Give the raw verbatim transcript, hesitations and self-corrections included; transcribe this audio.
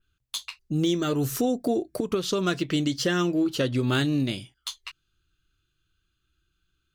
Ni marufuku kutosoma kipindi changu cha Jumanne.